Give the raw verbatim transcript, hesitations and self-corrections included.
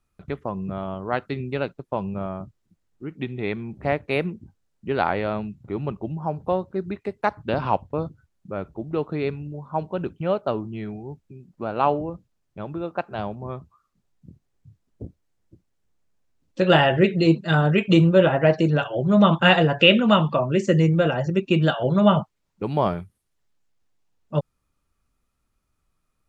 cái phần ờ, writing với lại cái phần ờ, reading thì em khá kém, với lại ờ, kiểu mình cũng không có cái biết cái cách để học á, và cũng đôi khi em không có được nhớ từ nhiều và lâu á, thì không biết có cách nào không ha. Tức là reading ờ, reading với lại writing là ổn đúng không, à, là kém đúng không, còn listening với lại speaking là ổn đúng không? Đúng rồi.